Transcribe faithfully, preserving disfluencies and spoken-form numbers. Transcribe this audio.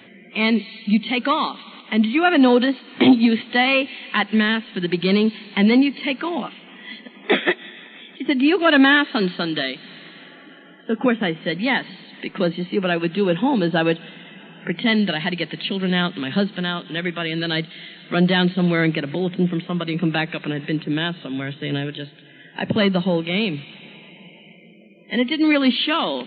and you take off. And did you ever notice you stay at Mass for the beginning, and then you take off? She said, do you go to Mass on Sunday? So, of course, I said yes, because, you see, what I would do at home is I would pretend that I had to get the children out and my husband out and everybody, and then I'd run down somewhere and get a bulletin from somebody and come back up and I'd been to Mass somewhere, see, and I would just, I played the whole game. And it didn't really show.